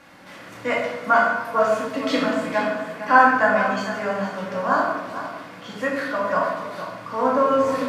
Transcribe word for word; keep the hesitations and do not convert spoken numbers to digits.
で、まあ、はすってきますが、飼うために必要なことは、気づくこと、行動する